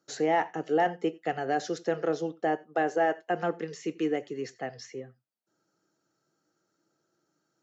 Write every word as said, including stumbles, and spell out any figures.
l'oceà Atlàntic, Canadà sosté un resultat basat en el principi d'equidistància.